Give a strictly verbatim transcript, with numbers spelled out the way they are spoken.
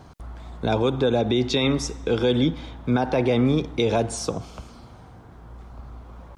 La route de la baie James relie Matagami et Radisson.